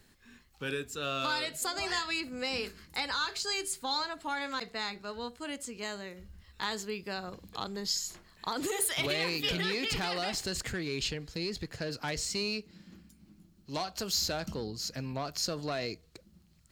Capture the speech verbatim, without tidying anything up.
But it's uh. But it's something what? that we've made, and actually, it's fallen apart in my bag. But we'll put it together as we go on this on this. Wait, can you tell us this creation, please? Because I see lots of circles and lots of like